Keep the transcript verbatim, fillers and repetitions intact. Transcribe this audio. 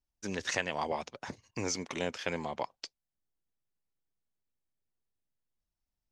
لازم نتخانق مع بعض بقى. لازم كلنا نتخانق مع بعض.